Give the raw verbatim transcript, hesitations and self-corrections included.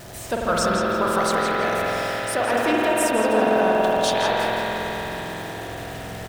the person we're frustrated with. So I think that's sort of a check.